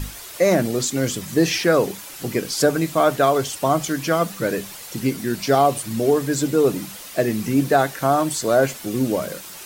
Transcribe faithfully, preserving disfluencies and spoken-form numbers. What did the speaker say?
And listeners of this show will get a seventy-five dollars sponsored job credit to get your jobs more visibility at Indeed.com slash Blue Wire.